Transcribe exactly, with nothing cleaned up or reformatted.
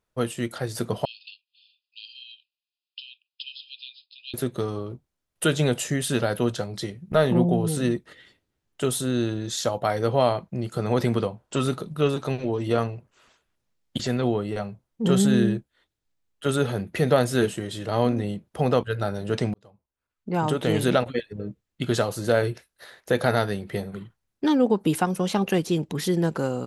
会去开始这个话这个最近的趋势来做讲解。那你如果哦，是就是小白的话，你可能会听不懂，就是跟就是跟我一样，以前的我一样，就嗯，是就是很片段式的学习，然后你碰到比较难的你就听不懂，你就等于是了解。浪费了一个小时在在看他的影片而已。那如果比方说像最近不是那个